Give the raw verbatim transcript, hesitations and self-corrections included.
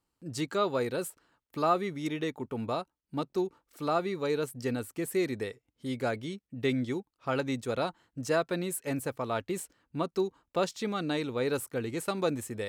Zika virus Flaviviridae ಕುಟುಂಬ ಮತ್ತು flavivirus ಜೆನಸ್ಗೆ ಸೇರಿದೆ, ಹೀಗಾಗಿ ಡೆಂಗ್ಯೂ, ಹಳದಿ ಜ್ವರ, ಜಾಪನೀಸ್ ಎನ್ಸೆಫಾಲಿಟಿಸ್ ಮತ್ತು ಪಶ್ಚಿಮ ನೈಲ್ ವೈರಸ್ಗಳಿಗೆ ಸಂಬಂಧಿಸಿದೆ.